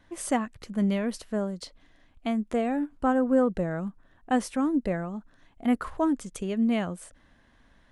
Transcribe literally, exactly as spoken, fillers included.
sack to the nearest village, and there bought a wheelbarrow, a strong barrel, and a quantity of nails.